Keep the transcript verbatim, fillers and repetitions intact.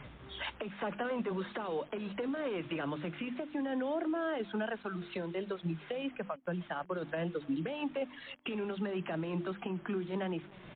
Exactamente, Gustavo. El tema es, digamos, existe aquí una norma, es una resolución del dos mil seis que fue actualizada por otra del dos mil veinte, tiene unos medicamentos que incluyen anestesia